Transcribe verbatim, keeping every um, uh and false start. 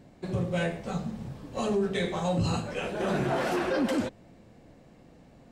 पर बैठता हूँ और उल्टे पांव भाग जाता हूँ।